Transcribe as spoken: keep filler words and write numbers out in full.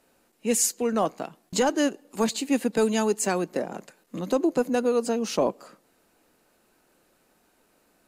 jest wspólnota. Dziady właściwie wypełniały cały teatr. No to był pewnego rodzaju szok.